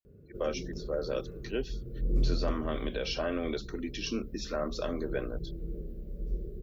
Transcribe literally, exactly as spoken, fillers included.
die beispielsweise als Begriff im Zusammenhang mit Erscheinungen des politischen Islams angewendet.